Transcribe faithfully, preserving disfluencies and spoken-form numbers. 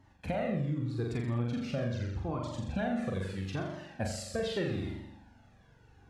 can use the Technology Trends report to plan for the future, especially